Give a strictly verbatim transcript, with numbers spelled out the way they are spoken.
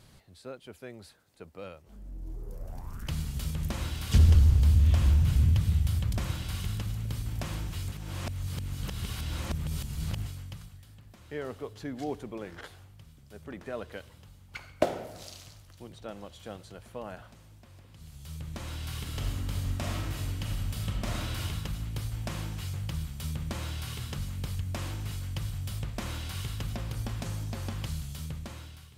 in search of things to burn. Here I've got two water balloons. They're pretty delicate. Wouldn't stand much chance in a fire.